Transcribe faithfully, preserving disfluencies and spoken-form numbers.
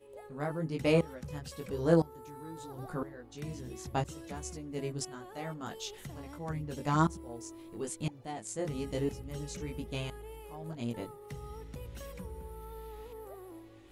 The Reverend debater attempts to belittle the Jerusalem career of Jesus by suggesting that he was not there much, when according to the Gospels, it was in that city that his ministry began and culminated.